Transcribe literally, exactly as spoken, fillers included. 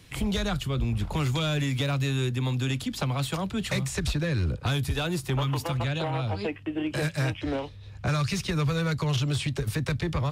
qu'une galère, tu vois. Donc quand je vois les galères des, des membres de l'équipe, ça me rassure un peu, tu vois. Exceptionnel. Ah, l'été dernier, c'était moi, Mister Galère. Là. Euh, euh, alors, qu'est-ce qu'il y a dans Panama quand je me suis ta- fait taper par un